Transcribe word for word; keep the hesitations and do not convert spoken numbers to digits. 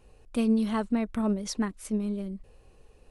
Then you have my promise, Maximilian.